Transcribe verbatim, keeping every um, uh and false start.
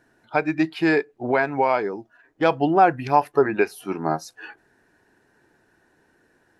Hadi de ki When While. Ya bunlar bir hafta bile sürmez.